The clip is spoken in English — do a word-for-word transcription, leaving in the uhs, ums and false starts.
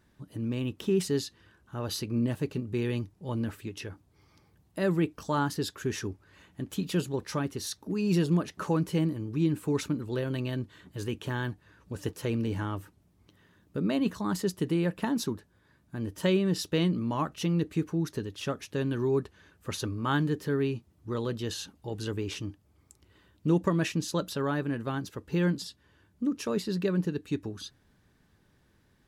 in many cases, have a significant bearing on their future. Every class is crucial, and teachers will try to squeeze as much content and reinforcement of learning in as they can with the time they have. But many classes today are cancelled, and the time is spent marching the pupils to the church down the road for some mandatory religious observation. No permission slips arrive in advance for parents, no choice is given to the pupils.